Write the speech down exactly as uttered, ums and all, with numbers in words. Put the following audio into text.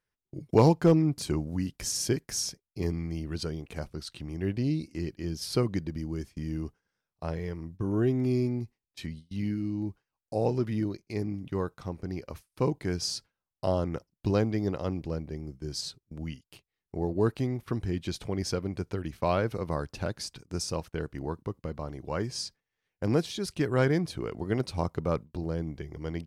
Welcome to week six in the Resilient Catholics community. It is so good to be with you. I am bringing to you, all of you in your company, a focus on blending and unblending this week. We're working from pages twenty-seven to thirty-five of our text, The Self-Therapy Workbook by Bonnie Weiss. And let's just get right into it. We're going to talk about blending. I'm going to